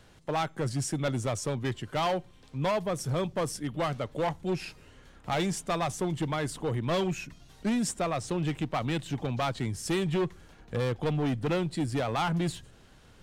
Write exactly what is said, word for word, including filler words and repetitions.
placas de sinalização vertical, novas rampas e guarda-corpos, a instalação de mais corrimãos, instalação de equipamentos de combate a incêndio, eh, como hidrantes e alarmes,